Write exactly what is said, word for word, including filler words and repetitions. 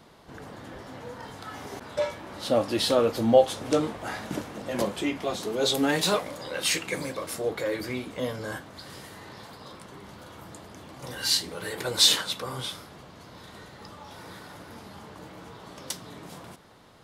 So I've decided to mod them. M O T plus the resonator. That should give me about four K V in. Uh, let's see what happens, I suppose.